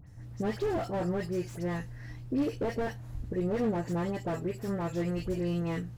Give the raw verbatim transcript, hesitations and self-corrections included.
Сначала возьму действие. И это, к примеру, название таблицы умножения и деления.